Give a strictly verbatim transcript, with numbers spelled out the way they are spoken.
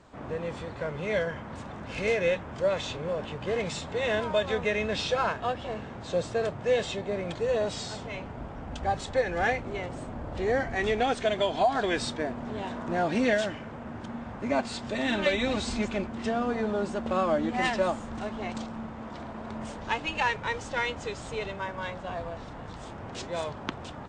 Then if you come here, hit it, brushing. Look, you're getting spin, but you're getting the shot. Okay. So instead of this, you're getting this. Okay. Got spin, right? Yes. Here, and you know it's going to go hard with spin. Yeah. Now here, you got spin, but you you can tell you lose the power. You yes. can tell. Okay. I think I'm I'm starting to see it in my mind's eye. Here you go.